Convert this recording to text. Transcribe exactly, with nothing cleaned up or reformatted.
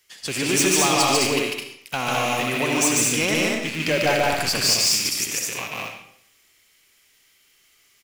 So if you listened last week um, and you want to listen again, you can go back because I